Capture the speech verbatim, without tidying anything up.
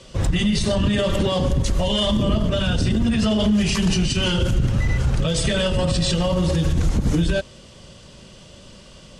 Din İslam'ını yaptılar. Allah'ım Rabbena senin rızalığın için çıkışı askere karşı çıkarız dedi. Güzel.